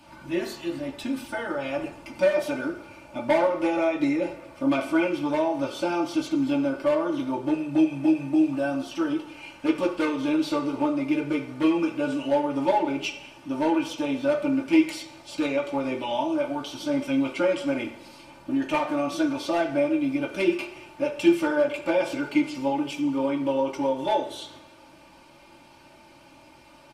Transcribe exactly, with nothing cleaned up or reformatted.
This is a two farad capacitor. I borrowed that idea from my friends with all the sound systems in their cars. You go boom, boom, boom, boom down the street. They put those in so that when they get a big boom, it doesn't lower the voltage. The voltage stays up and the peaks stay up where they belong. That works the same thing with transmitting. When you're talking on single sideband and you get a peak, that two farad capacitor keeps the voltage from going below twelve volts.